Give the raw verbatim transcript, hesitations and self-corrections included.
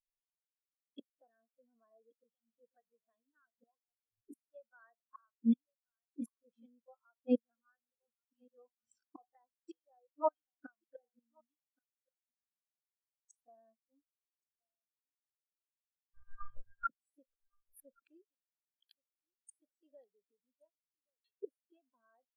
इस तरह से हमारा ये क्वेश्चन पेपर डिज़ाइन आ गया। इसके बाद आपने इस क्वेश्चन को आपने यहाँ अपने जो ओपेसिटी है वो कम कर देनी है इस तरह से फिफ्टी सिक्सटी कर दीजिए, ठीक है। इसके बाद